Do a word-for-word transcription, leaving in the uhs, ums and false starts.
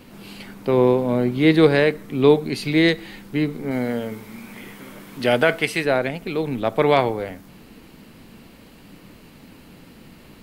तो ये जो है लोग इसलिए भी ज़्यादा केसेस आ रहे हैं कि लोग लापरवाह हो गए हैं।